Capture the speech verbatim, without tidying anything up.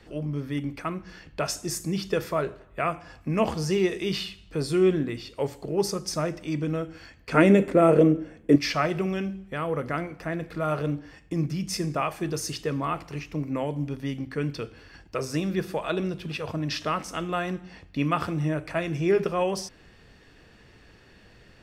oben bewegen kann. Das ist nicht der Fall. Ja? Noch sehe ich persönlich auf großer Zeitebene keine klaren Entscheidungen, ja, oder keine klaren Indizien dafür, dass sich der Markt Richtung Norden bewegen könnte. Das sehen wir vor allem natürlich auch an den Staatsanleihen. Die machen hier kein Hehl draus.